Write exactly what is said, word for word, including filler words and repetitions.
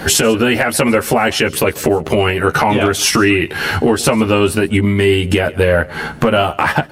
So they have some of their flagships like Four Point or Congress yeah. Street or some of those that you may get there. But uh, I,